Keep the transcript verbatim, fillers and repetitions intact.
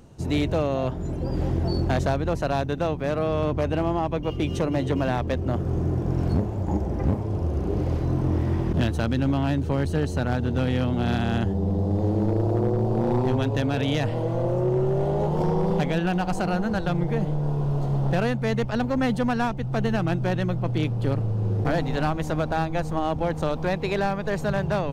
Dito, ah, sabi daw sarado daw, pero pwede naman makapagpa-picture, medyo malapit, no? Yan, sabi ng mga enforcers, sarado daw yung uh, yung Monte Maria. Tagal na nakasara nun, alam ko eh. Pero yun, pwede, alam ko medyo malapit pa din naman, pwede magpa-picture. Alright, dito na kami sa Batangas mga port. So twenty kilometers na lang daw.